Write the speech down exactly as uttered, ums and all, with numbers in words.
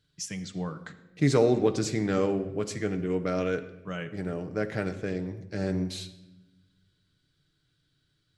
these things work. He's old. What does he know? What's he going to do about it? Right. You know, that kind of thing. And